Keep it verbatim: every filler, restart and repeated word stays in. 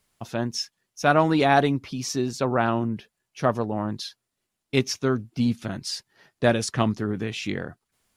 offense. It's not only adding pieces around Trevor Lawrence, it's their defense that has come through this year.